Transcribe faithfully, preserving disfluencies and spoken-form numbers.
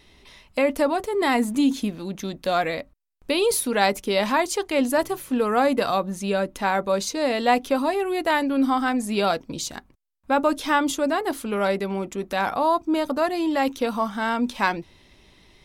ارتباط نزدیکی وجود داره. به این صورت که هرچی غلظت فلوراید آب زیادتر باشه، لکه‌های روی دندون‌ها هم زیاد میشن و با کم شدن فلوراید موجود در آب، مقدار این لکه‌ها هم کم.